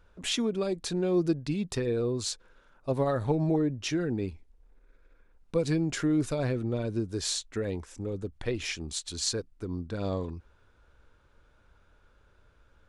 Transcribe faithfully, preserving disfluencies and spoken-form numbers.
She would like to know the details of our homeward journey. But in truth I have neither the strength nor the patience to set them down.